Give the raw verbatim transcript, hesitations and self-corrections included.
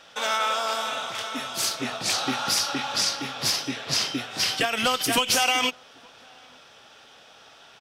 گر لطف و کرم